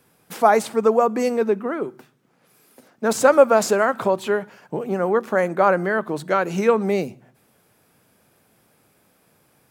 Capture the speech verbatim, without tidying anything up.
sacrifice for the well-being of the group. Now, some of us in our culture, you know, we're praying, God of miracles, God, heal me.